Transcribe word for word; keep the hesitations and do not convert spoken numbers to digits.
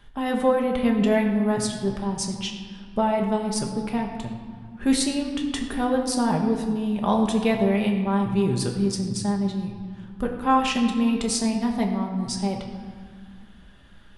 I avoided him during the rest of the passage, by advice of the captain, who seemed to coincide with me altogether in my views of his insanity, but cautioned me to say nothing on this head.